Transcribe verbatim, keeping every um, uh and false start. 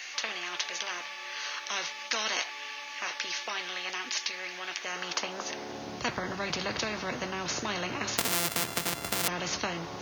turning out of his lab. "I've got it," Happy finally announced during one of their meetings. Pepper and Rhodey looked over at the now smiling Aspin at his phone.